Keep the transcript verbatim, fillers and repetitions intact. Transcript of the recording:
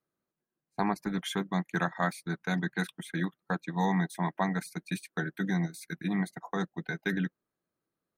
Samas tõdeb Swedbanki rahaasjade teabekeskuse juht Kati Voomets oma panga statistikale tuginedes, et inimeste hoiakud ja tegelikud